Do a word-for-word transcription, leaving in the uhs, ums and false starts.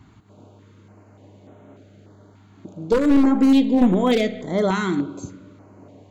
дом на берегу моря, Таиланд.